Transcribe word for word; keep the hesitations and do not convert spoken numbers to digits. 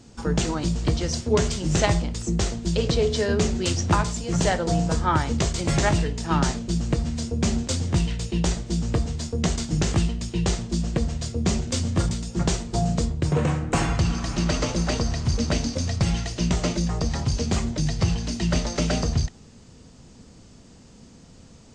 for joint in just fourteen seconds. H H O leaves oxyacetylene behind in record time.